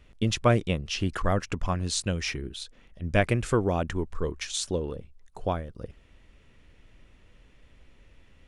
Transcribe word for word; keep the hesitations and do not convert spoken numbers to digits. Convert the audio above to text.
Inch by inch he crouched upon his snowshoes and beckoned for Rod to approach slowly, quietly.